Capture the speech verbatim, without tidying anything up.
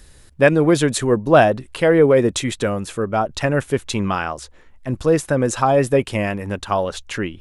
Then the wizards who were bled carry away the two stones for about ten or fifteen miles and place them as high as they can in the tallest tree.